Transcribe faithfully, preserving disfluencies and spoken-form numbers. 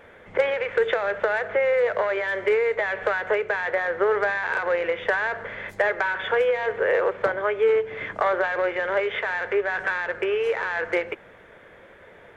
طی بیست و چهار ساعت آینده در ساعت‌های بعد از ظهر و اوایل شب در بخش‌هایی از استان‌های آذربایجان‌های شرقی و غربی، اردبیل